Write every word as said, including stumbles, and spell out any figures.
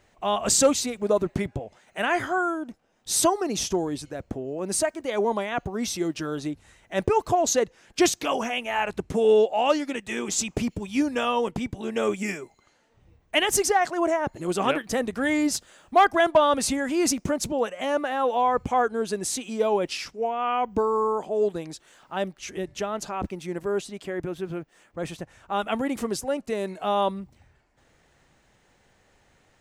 uh, associate with other people. And I heard so many stories at that pool. And the second day I wore my Aparicio jersey, and Bill Cole said, just go hang out at the pool. All you're going to do is see people you know and people who know you. And that's exactly what happened. It was one hundred ten yep. degrees. Mark Rembaum is here. He is the principal at M L R Partners and the C E O at Schwaber Holdings. I'm at Johns Hopkins University. Kerry Bills. Um, I'm reading from his LinkedIn. Um,